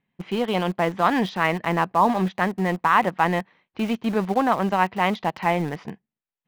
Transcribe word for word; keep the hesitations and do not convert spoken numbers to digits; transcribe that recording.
In Ferien und bei Sonnenschein einer baumumstandenen Badewanne, die sich die Bewohner unserer Kleinstadt teilen müssen.